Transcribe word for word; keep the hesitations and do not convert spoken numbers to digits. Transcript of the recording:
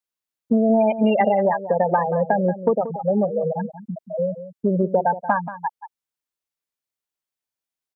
มีมีอะไรอยากจะระบายไหมตอนนี้พูดออกมาไม่หมดเลยนะยินดีจะรับฟัง